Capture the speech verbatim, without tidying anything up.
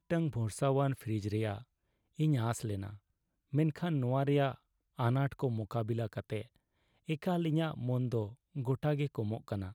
ᱢᱤᱫᱴᱟᱝ ᱵᱷᱚᱨᱥᱟᱣᱟᱱ ᱯᱷᱨᱤᱡᱽ ᱨᱮᱭᱟᱜ ᱤᱧ ᱟᱸᱥ ᱞᱮᱱᱟ, ᱢᱮᱱᱠᱷᱟᱱ ᱱᱚᱶᱟ ᱨᱮᱭᱟᱜ ᱟᱱᱟᱴ ᱠᱚ ᱢᱳᱠᱟᱵᱤᱞᱟ ᱠᱟᱛᱮ ᱮᱠᱟᱞ ᱤᱧᱟᱹᱜ ᱢᱚᱱ ᱫᱚ ᱜᱚᱴᱟᱜᱮ ᱠᱚᱢᱚᱜ ᱠᱟᱱᱟ ᱾